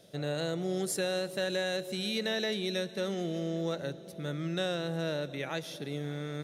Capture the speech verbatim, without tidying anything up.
موسى ثلاثين ليلة وأتممناها بعشر